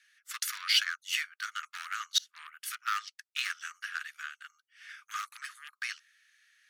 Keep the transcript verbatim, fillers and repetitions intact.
fått för sig att judarna bar ansvaret för allt elände här i världen, och han kom ihåg bild